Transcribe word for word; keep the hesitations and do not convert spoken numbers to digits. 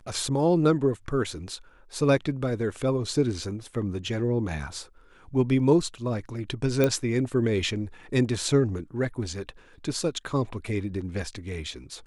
a small number of persons, selected by their fellow citizens from the general mass, will be most likely to possess the information and discernment requisite to such complicated investigations.